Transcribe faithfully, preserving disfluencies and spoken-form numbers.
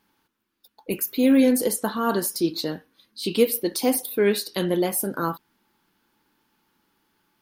Experience is the hardest teacher. She gives the test first and the lesson after.